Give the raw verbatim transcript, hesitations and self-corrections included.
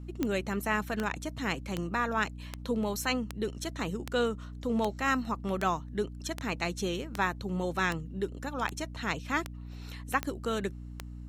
Ít người tham gia phân loại chất thải thành ba loại: thùng màu xanh đựng chất thải hữu cơ, thùng màu cam hoặc màu đỏ đựng chất thải tái chế và thùng màu vàng đựng các loại chất thải khác. Rác hữu cơ được